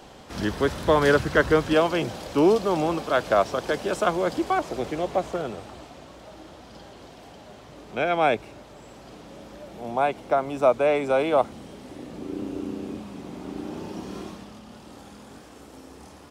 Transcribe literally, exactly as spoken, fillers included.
Depois que o Palmeiras fica campeão, vem todo mundo pra cá. Só que aqui, essa rua aqui passa, continua passando. Né, Mike? Um Mike camisa dez aí, ó.